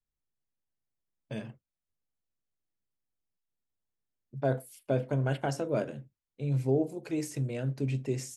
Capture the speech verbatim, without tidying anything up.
É. Vai, vai ficando mais fácil agora. Envolva o crescimento de, tec